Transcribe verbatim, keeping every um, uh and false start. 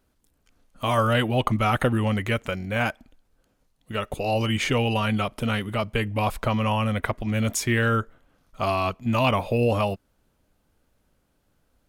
All right, welcome back everyone to Get the Net. We got a quality show lined up tonight. We got Big Buff coming on in a couple minutes here. Uh, not a whole hell